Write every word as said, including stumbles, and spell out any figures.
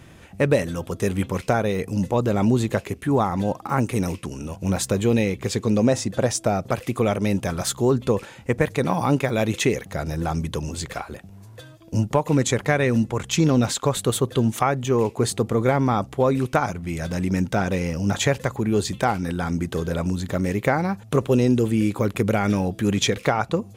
È bello potervi portare un po' della musica che più amo anche in autunno, una stagione che secondo me si presta particolarmente all'ascolto e perché no anche alla ricerca nell'ambito musicale. Un po' come cercare un porcino nascosto sotto un faggio, questo programma può aiutarvi ad alimentare una certa curiosità nell'ambito della musica americana, proponendovi qualche brano più ricercato,